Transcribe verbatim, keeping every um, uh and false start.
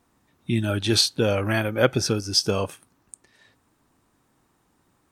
you know, just uh, random episodes of stuff.